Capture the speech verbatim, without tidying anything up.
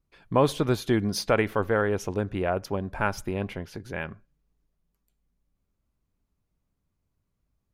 Most of the students study for various Olympiads when pass the entrance exam.